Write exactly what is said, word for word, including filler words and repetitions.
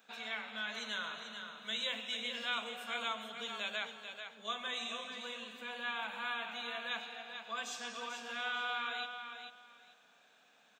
أعمالنا من يهده الله فلا مضل له ومن يضلل فلا هادي له وأشهد أن لا